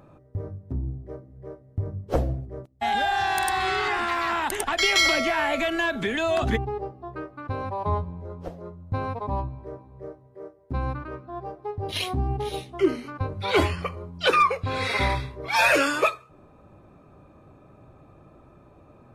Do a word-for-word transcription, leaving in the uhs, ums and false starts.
अभी मजा आएगा ना भिड़ो।